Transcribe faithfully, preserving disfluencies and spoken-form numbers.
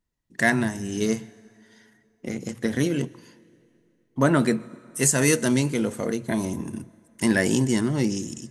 canas y es, es- es terrible. Bueno, que he sabido también que lo fabrican en, en la India, ¿no? Y,